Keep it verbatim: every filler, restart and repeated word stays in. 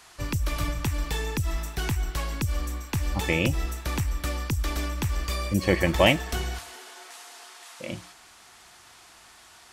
Okay. Insertion point. Okay.